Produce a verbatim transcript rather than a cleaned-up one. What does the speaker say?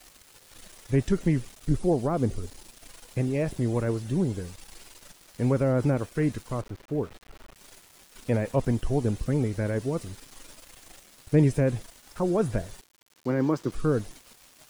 They took me before Robin Hood, and he asked me what I was doing there, and whether I was not afraid to cross his forest. And I up and told him plainly that I wasn't. Then he said, "How was that?" When I must have heard